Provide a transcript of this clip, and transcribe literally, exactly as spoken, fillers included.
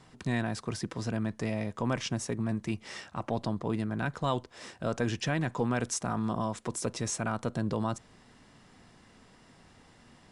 Najskôr si pozrieme tie komerčné segmenty a potom pôjdeme na cloud. Takže China Commerce, tam v podstate sa ráta ten domáci